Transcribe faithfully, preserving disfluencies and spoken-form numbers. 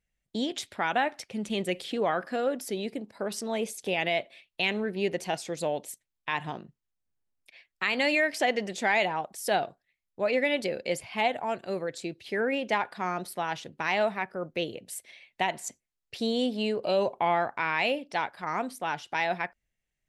Each product contains a Q R code so you can personally scan it and review the test results at home. I know you're excited to try it out, so what you're going to do is head on over to puori.com slash biohackerbabes. That's P U O R I dot com slash biohacker.